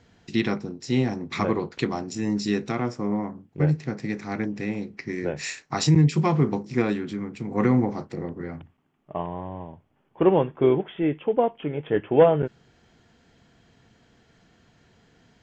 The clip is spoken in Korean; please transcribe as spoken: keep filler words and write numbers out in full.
질이라든지 아니면 밥을 네. 어떻게 만지는지에 따라서 네. 퀄리티가 되게 다른데 그 네. 맛있는 초밥을 먹기가 요즘은 좀 어려운 것 같더라고요. 아, 그러면 그 혹시 초밥 중에 제일 좋아하는